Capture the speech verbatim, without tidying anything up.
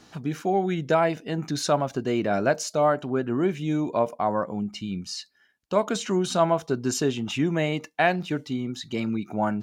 Before we dive into some of the data, let's start with a review of our own teams. Talk us through some of the decisions you made and your team's game week one